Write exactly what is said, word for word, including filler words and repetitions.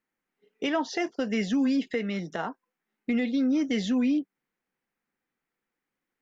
est l'ancêtre des Zooiifemelda, une lignée des Zooiofilinae.